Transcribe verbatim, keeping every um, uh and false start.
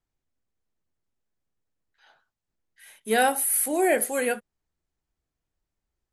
Ja, voll, voll. Ja,